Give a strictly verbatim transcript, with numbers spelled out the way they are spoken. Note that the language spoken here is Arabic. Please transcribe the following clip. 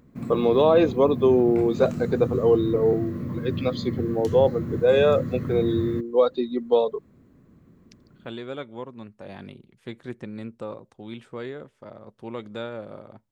فالموضوع عايز برضو زقة كده في الأول. لو لقيت نفسي في الموضوع من البداية ممكن الوقت يجيب بعضه. خلي بالك برضه انت، يعني فكرة ان انت طويل شوية، فطولك ده